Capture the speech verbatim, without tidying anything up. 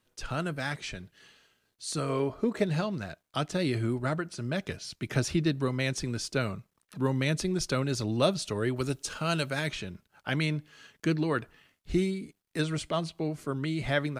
ton of action. So who can helm that? I'll tell you who, Robert Zemeckis, because he did Romancing the Stone. Romancing the Stone is a love story with a ton of action. I mean, good Lord, he is responsible for me having the